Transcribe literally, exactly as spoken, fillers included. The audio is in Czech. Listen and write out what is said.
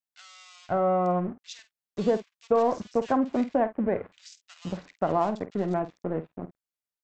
uh, že to, to, kam jsem se jakoby dostala, řekněme, ačkoliv